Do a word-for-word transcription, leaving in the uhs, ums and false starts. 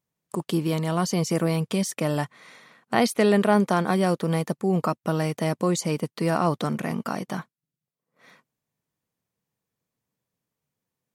Kukivien ja lasinsirujen keskellä, väistellen rantaan ajautuneita puunkappaleita ja poisheitettyjä autonrenkaita.